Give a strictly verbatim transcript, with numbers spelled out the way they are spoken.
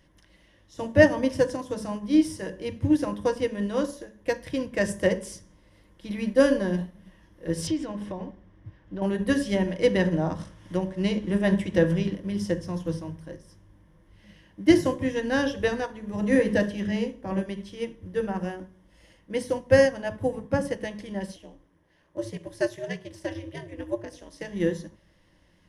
Son père, en mille sept cent soixante-dix, épouse en troisième noces Catherine Castets, qui lui donne euh, six enfants, dont le deuxième est Bernard, donc né le vingt-huit avril mille sept cent soixante-treize. Dès son plus jeune âge, Bernard Dubourdieu est attiré par le métier de marin, mais son père n'approuve pas cette inclination, aussi pour s'assurer qu'il s'agit bien d'une vocation sérieuse.